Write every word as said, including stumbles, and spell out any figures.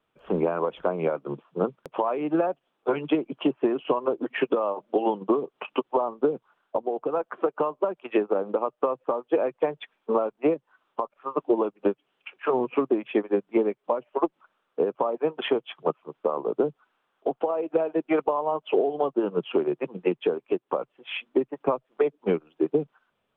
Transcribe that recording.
Genel Başkan Yardımcısının. Failler önce ikisi, sonra üçü daha bulundu, tutuklandı. Ama o kadar kısa kaldılar ki cezaevinde. Hatta savcı erken çıksınlar diye haksızlık olabilir, suçun unsuru değişebilir diyerek başvurup e, faillerin dışarı çıkmasını sağladı. O faillerle bir bağlantısı olmadığını söyledi Milliyetçi Hareket Partisi. Şiddeti tasvip etmiyoruz dedi.